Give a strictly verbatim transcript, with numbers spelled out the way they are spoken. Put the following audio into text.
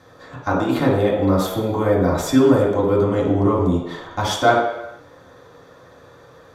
A dýchanie u nás funguje na silnej podvedomej úrovni, až tak,